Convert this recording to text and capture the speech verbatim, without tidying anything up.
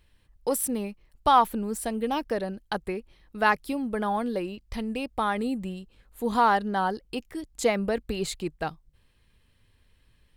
ਉਸ ਨੇ ਭਾਫ਼ ਨੂੰ ਸੰਘਣਾ ਕਰਨ ਅਤੇ ਵੈਕਯੂਮ ਬਣਾਉਣ ਲਈ ਠੰਡੇ ਪਾਣੀ ਦੀ ਫੁਹਾਰ ਨਾਲ ਇੱਕ ਚੈਂਬਰ ਪੇਸ਼ ਕੀਤਾ।